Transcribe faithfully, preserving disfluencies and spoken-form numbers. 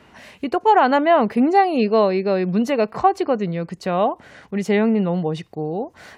이 똑바로 안 하면 굉장히 이거, 이거 문제가 커지거든요. 그쵸? 우리 재영님 너무 멋있고.